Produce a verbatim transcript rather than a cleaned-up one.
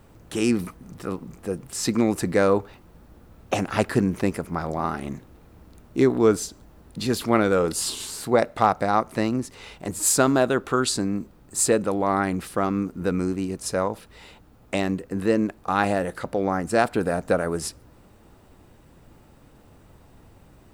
gave the, the signal to go, and I couldn't think of my line. It was just one of those sweat pop out things, and some other person said the line from the movie itself, and then I had a couple lines after that that I was